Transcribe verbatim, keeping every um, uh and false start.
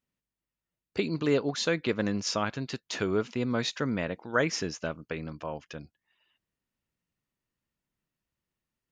Pete and Blair also give an insight into two of their most dramatic races they've been involved in.